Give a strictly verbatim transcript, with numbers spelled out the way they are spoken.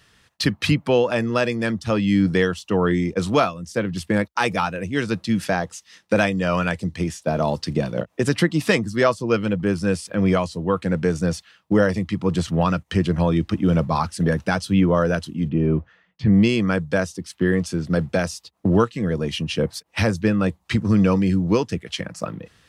to people and letting them tell you their story as well, instead of just being like, I got it. Here's the two facts that I know and I can paste that all together. It's a tricky thing because we also live in a business and we also work in a business where I think people just want to pigeonhole you, put you in a box and be like, that's who you are, that's what you do. To me, my best experiences, my best working relationships has been like people who know me who will take a chance on me.